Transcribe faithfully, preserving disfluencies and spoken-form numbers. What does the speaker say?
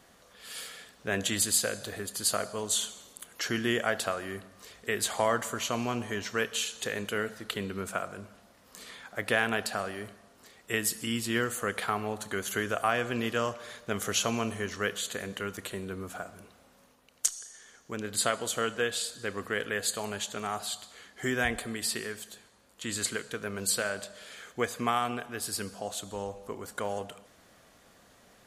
Then Jesus said to his disciples, "Truly I tell you, it is hard for someone who is rich to enter the kingdom of heaven. Again I tell you, it is easier for a camel to go through the eye of a needle than for someone who is rich to enter the kingdom of heaven." When the disciples heard this, they were greatly astonished and asked, "Who then can be saved?" Jesus looked at them and said, "With man this is impossible, but with God